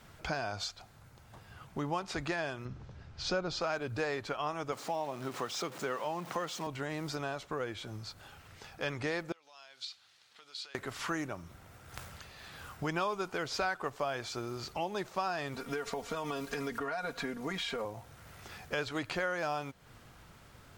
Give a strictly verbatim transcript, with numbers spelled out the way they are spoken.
past, we once again set aside a day to honor the fallen who forsook their own personal dreams and aspirations and gave their lives for the sake of freedom. We know that their sacrifices only find their fulfillment in the gratitude we show as we carry on